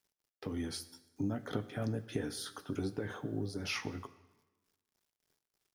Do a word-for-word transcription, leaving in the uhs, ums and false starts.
To jest nakrapiany pies, który zdechł zeszłego.